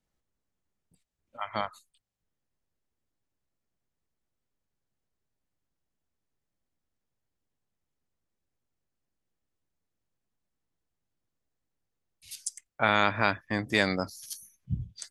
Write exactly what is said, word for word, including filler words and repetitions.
Ajá. Ajá, entiendo.